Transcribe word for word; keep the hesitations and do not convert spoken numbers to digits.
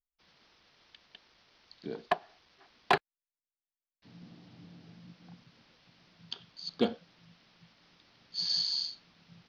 Good. Sk. S.